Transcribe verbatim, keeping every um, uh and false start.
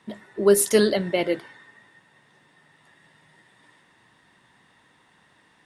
was still embedded.